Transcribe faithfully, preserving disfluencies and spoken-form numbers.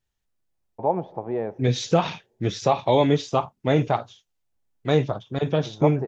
الموضوع مش طبيعي يا اسطى. مش صح، مش صح، هو مش صح، ما ينفعش. ما ينفعش ما ينفعش بالظبط. تكون